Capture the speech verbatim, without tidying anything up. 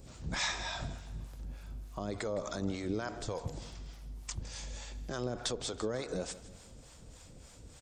I got a new laptop. Now laptops are great, they're